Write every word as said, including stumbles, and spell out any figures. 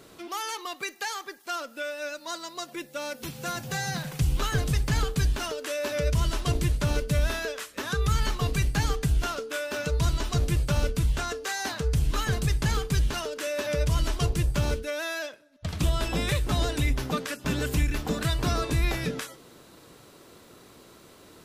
Malama pita pita de, malama pita pita de, malama pita pita de, malama pita de, malama pita pita de, malama pita pita de, malama pita pita de, malama pita de. Holi holi, பக்கத்துல சிரிப்பு ரங்கோலி.